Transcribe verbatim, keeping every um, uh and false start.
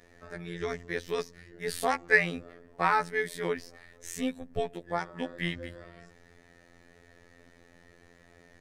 milhões de pessoas e só tem, pasmem, meus senhores, cinco vírgula quatro do P I B.